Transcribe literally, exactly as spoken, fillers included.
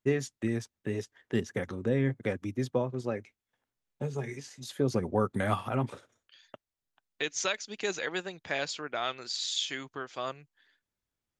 this, this, this, this. Gotta go there. I gotta beat this boss. It's like, I was like, it just feels like work now. I don't. It sucks because everything past Radahn is super fun.